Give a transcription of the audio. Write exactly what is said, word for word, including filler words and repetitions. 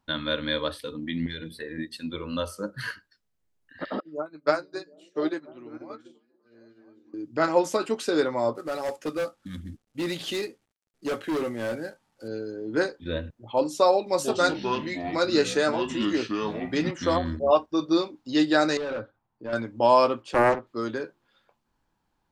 önem vermeye başladım. Bilmiyorum senin için durum nasıl? Yani bende şöyle bir durum var. Eee, ben halı saha çok severim abi. Ben haftada Hı hı. bir iki yapıyorum yani. Eee, ve Güzel. halı saha olmasa ben büyük ihtimalle yaşayamam. Çünkü benim şu an Hımm. rahatladığım yegâne yer. Yani bağırıp çağırıp böyle